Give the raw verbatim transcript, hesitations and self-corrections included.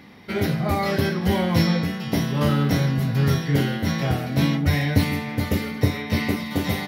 Good-hearted woman, loving her good time.